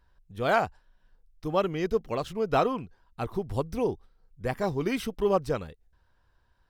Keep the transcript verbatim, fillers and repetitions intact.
জয়া, তোমার মেয়ে তো পড়াশোনায় দারুণ আর খুব ভদ্র। দেখা হলেই সুপ্রভাত জানায়।